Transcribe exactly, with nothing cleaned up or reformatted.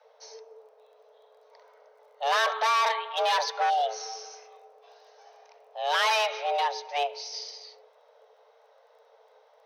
Laughter in your schools, life in your streets.